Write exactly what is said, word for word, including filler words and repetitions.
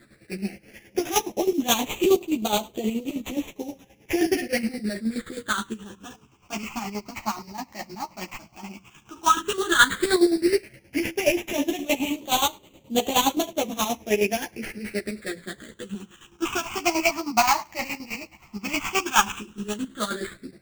तो हम उन राशियों की बात करेंगे जिसको चंद्र ग्रहण लगने से काफी हद तक परेशानियों का सामना करना पड़ सकता है। तो कौन सी वो राशियां होंगी जिसपे इस चंद्र ग्रहण का नकारात्मक प्रभाव पड़ेगा, इस विषय पर चर्चा करते हैं। तो सबसे पहले हम बात करेंगे वृश्चिक राशि यानी टॉरस की।